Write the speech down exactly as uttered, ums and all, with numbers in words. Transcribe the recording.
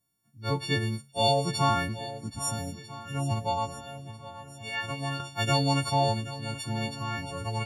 No kidding, all the time, with the phone. I don't want to bother. I don't want to call you.